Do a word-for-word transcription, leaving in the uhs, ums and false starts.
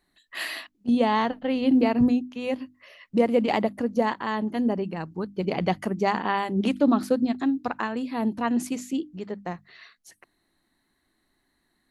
Biarin, biar mikir, biar jadi ada kerjaan kan dari gabut jadi ada kerjaan gitu maksudnya kan peralihan transisi gitu ta.